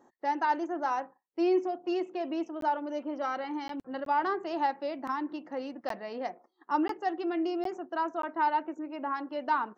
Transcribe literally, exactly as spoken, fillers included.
तैंतालीस हजार तीन सौ तीस के बीच बाजारों में देखे जा रहे हैं। नरवाड़ा से हैफेड धान की खरीद कर रही है। अमृतसर की मंडी में सत्रह सौ अठारह किस्म के धान के दाम